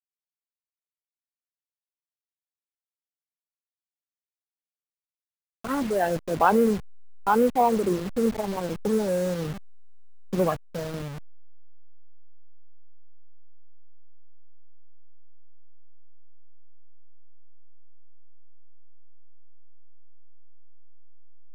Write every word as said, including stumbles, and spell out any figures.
아, 네, 알죠. 많은, 많은 사람들이 인생 드라마를 보는 그거 맞죠.